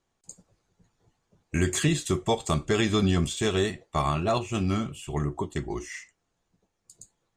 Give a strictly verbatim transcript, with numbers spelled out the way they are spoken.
Le Christ porte un périzonium serré par un large nœud sur le côté gauche.